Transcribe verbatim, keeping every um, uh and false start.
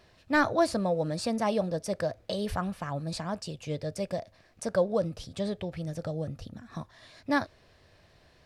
那为什么我们现在用的这个 A 方法，我们想要解决的这个这个问题，就是毒品的这个问题嘛？齁，那